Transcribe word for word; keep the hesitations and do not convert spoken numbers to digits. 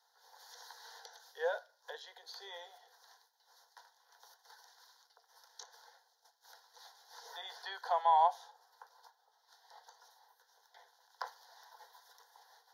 Yeah, as you can see, these do come off.